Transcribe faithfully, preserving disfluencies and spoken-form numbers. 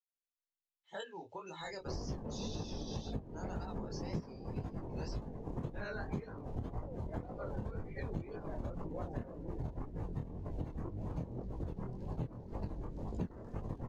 حلو وكل حاجة بس مش لا لا لا هو أساسي لازم. لا لا يلعب يعني برضه بقول حلو يلعب برضه وقت